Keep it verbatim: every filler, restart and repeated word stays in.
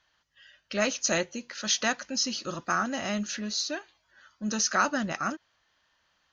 Gleichzeitig verstärkten sich urbane Einflüsse und es gab eine Ansammlung